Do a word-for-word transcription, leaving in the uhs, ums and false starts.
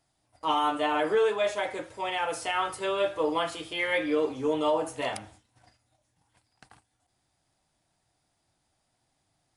um, that I really wish I could point out a sound to it, but once you hear it, you'll, you'll know it's them.